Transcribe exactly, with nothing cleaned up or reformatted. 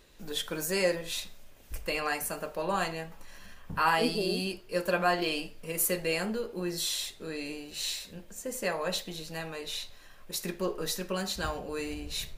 dos cruzeiros que tem lá em Santa Polônia. Aí uhum. eu trabalhei recebendo os, os... Não sei se é hóspedes, né? Mas os, tripu, os tripulantes não, os